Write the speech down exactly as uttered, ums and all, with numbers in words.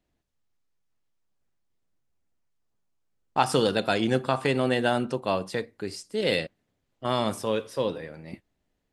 あ、そうだ。だから犬カフェの値段とかをチェックして、うん、そう、そうだよね。